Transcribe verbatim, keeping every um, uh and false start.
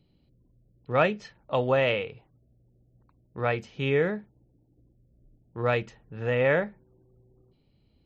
right away, right here, right there,